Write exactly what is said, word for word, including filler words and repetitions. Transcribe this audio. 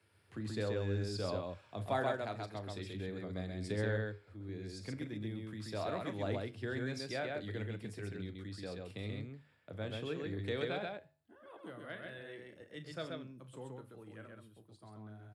pre-sale is. So I'm fired up to have this conversation today with my man Uzair, who is going to be the new pre-sale. I don't know if you like hearing this yet, but you're going to be considered the new pre-sale king eventually. Are you okay with that? I'll be all right. I, I just haven't absorbed it fully yet. I'm just focused on uh,